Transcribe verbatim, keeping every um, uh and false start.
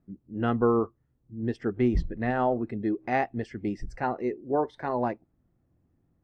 number Mister Beast, but now we can do at Mister Beast. It's kind of, it works kind of like